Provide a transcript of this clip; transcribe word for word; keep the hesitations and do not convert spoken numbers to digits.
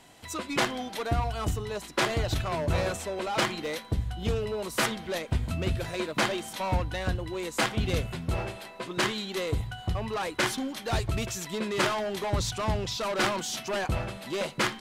To be rude, but I don't answer unless the cash call. Asshole, I be that. You don't wanna see black. Make a hater face fall down the way it's feet at. Believe that. I'm like two dyke bitches getting it on, going strong, shoulder, I'm strapped. Yeah,